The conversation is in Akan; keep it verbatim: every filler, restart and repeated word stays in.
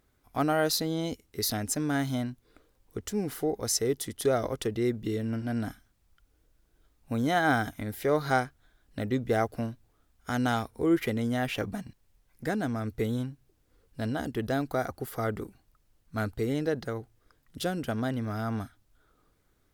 Ɔno nso nye Asantehene Otumfo Osei Tutu a ɔtɔ do ebien no nana. Onyaa mfe ɔha na dubiako ana ɔrehwɛ n'ani ahwɛban. Ghana Mampanyin Nana Addo Dankwa Akufo-Addo, Mampanyin Dadaw John Dramani Mahama,